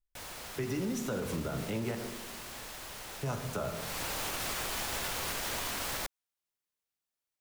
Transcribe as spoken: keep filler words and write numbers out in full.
bedeniniz tarafından engel ve hatta